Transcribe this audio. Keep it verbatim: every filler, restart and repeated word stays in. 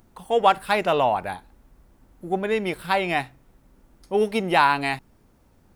เขาก็วัดไข้ตลอดอ่ะกูก็ไม่ได้มีไข้ไงกูกินยาไง